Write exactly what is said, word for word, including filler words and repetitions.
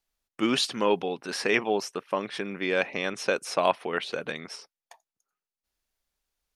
Boost Mobile disables the function via handset software settings.